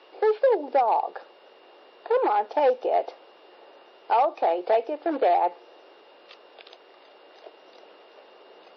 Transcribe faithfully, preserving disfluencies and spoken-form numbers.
This little dog. Come on, take it. Okay, take it from Dad.